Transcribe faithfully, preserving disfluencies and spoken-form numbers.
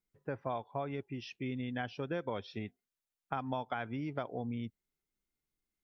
اتفاقهای پیشبینی نشده باشید، اما قوی و امید